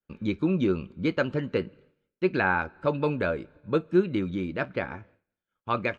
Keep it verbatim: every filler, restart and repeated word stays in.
việc cúng dường với tâm thanh tịnh, tức là không mong đợi bất cứ điều gì đáp trả. Họ gặt